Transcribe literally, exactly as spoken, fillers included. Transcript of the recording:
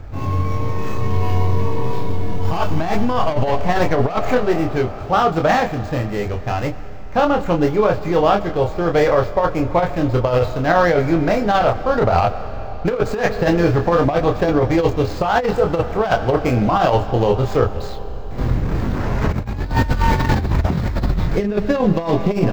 Hot magma, a volcanic eruption leading to clouds of ash in San Diego County. Comments from the U S Geological Survey are sparking questions about a scenario you may not have heard about. New at six, ten News reporter Michael Chen reveals the size of the threat lurking miles below the surface. In the film Volcano,